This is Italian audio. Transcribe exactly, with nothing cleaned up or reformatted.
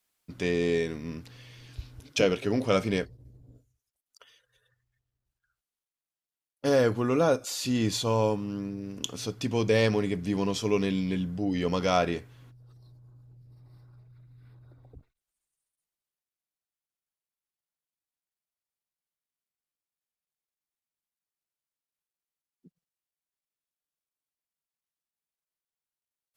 Te- mm, Cioè, perché comunque alla fine... Eh, quello là, sì, so, mm, so tipo demoni che vivono solo nel, nel buio, magari.